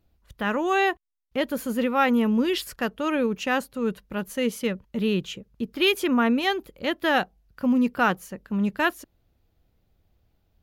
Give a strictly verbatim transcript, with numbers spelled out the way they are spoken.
Второе – это созревание мышц, которые участвуют в процессе речи. И третий момент – это коммуникация. Коммуникация